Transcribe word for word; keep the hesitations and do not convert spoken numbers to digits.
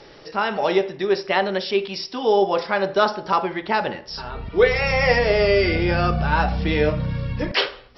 This time, all you have to do is stand on a shaky stool while trying to dust the top of your cabinets. I'm way up, I feel.